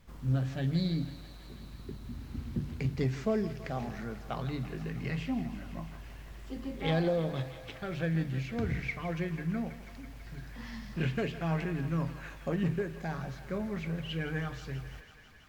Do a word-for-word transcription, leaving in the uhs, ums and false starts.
Ma famille était folle quand je parlais de l'aviation. Et alors, quand j'avais des choses, je changeais de nom. Je changeais de nom. Au lieu de Tarascon, je, je versais.